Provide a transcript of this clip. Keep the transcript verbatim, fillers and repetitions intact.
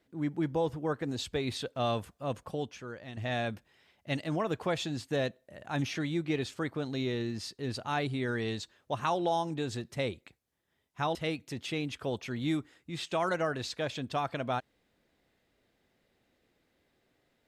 we we both work in the space of of culture and have, and, and one of the questions that I'm sure you get as frequently as, as I hear is, well, how long does it take? How long does it take to change culture? You, you started our discussion talking about